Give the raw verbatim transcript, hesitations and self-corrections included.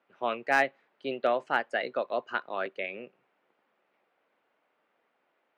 行街見到發仔哥哥拍外景